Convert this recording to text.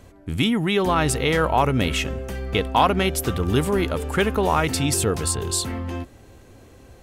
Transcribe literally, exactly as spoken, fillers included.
vRealize Air Automation. It automates the delivery of critical I T services.